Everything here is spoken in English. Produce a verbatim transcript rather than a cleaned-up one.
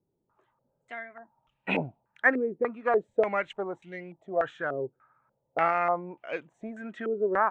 Start over. Anyways, thank you guys so much for listening to our show. Um, season two is a wrap.